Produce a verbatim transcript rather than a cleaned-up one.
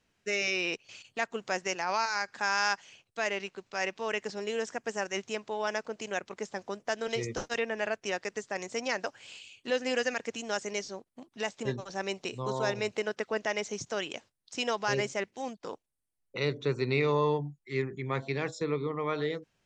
de La culpa es de la vaca, Padre rico y Padre pobre, que son libros que a pesar del tiempo van a continuar porque están contando una Sí, historia, una narrativa que te están enseñando. Los libros de marketing no hacen eso, el, lastimosamente. no, Usualmente no te cuentan esa historia, sino van es, hacia el punto. es entretenido i- imaginarse lo que uno va leyendo.